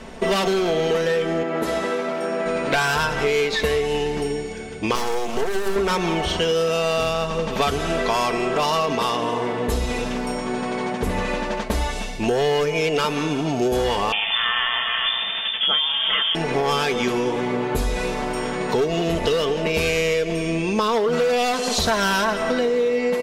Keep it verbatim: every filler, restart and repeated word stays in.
Vong linh đã hy sinh, màu mũ năm xưa vẫn còn đó màu. Mỗi năm mùa hoa dù cũng tưởng niệm máu lửa xác lên.